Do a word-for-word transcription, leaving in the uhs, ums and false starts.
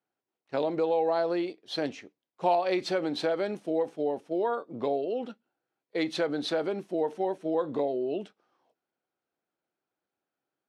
Tell them Bill O'Reilly sent you. Call eight seven seven, four four four, GOLD, eight seven seven, four four four, GOLD.